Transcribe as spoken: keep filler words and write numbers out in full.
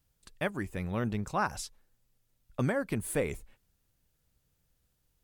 everything learned in class. American Faith